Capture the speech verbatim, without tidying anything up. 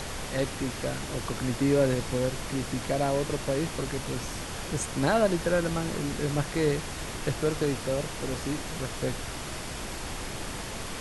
ética o cognitiva de poder criticar a otro país, porque pues es nada, literal, es más, es más que es peor que dictador, pero sí respeto.